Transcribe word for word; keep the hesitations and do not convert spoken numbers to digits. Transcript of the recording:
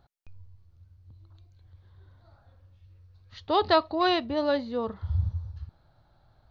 что такое белозер